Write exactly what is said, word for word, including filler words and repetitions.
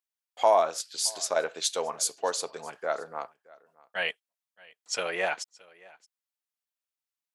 pause to decide if they still want to support something like that or not. Right. Right. So yeah. So yeah.